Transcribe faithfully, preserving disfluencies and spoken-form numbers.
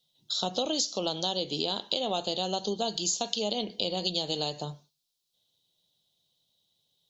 Jatorrizko landaredia erabat eraldatu da gizakiaren eragina dela eta.